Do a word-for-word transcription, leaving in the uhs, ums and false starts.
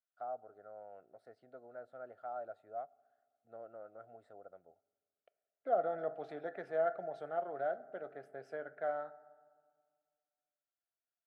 Acá porque no, no sé, siento que una zona alejada de la ciudad no, no, no es muy segura tampoco. Claro, en lo posible que sea como zona rural, pero que esté cerca